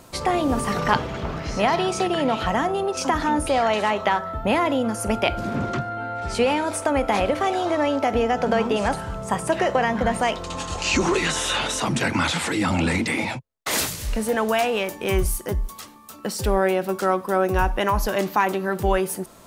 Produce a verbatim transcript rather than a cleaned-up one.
シュタインの作家メアリー・シェリーの波乱に満ちた半生を描いた「メアリーのすべて」。主演を務めたエル・ファニングのインタビューが届いています。早速ご覧ください。Curious subject matter for a young lady. Because in a way it is a, a story of a girl growing up and also in finding her voice.